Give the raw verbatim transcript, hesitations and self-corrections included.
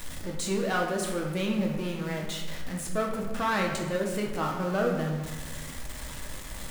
The two eldest were vain of being rich, and spoke of pride to those they thought below them.